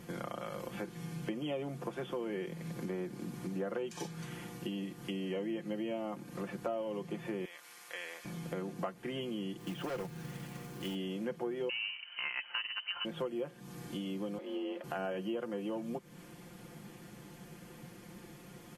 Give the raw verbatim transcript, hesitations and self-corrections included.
o sea, venía de un proceso de, de diarreico y, y había, me había recetado lo que es eh, eh, Bactrim y, y suero, y no he podido sólidas, y bueno, y ayer me dio muy